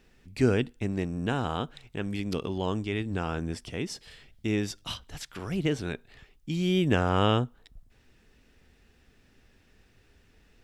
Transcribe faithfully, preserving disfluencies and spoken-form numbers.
good, and then na, and I'm using the elongated na in this case, is, oh, that's great, isn't it? I na.